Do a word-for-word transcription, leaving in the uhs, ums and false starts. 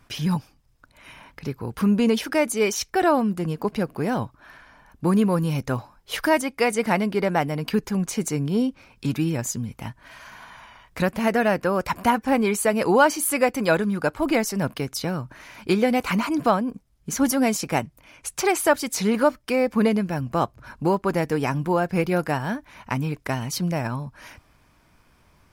비용, 그리고 붐비는 휴가지의 시끄러움 등이 꼽혔고요. 뭐니 뭐니 해도 휴가지까지 가는 길에 만나는 교통체증이 일 위였습니다. 그렇다 하더라도 답답한 일상의 오아시스 같은 여름휴가 포기할 수는 없겠죠. 일 년에 단 한 번 소중한 시간, 스트레스 없이 즐겁게 보내는 방법, 무엇보다도 양보와 배려가 아닐까 싶나요.